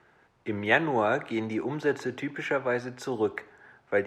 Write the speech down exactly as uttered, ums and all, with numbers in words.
Im Januar gehen die Umsätze typischerweise zurück, weil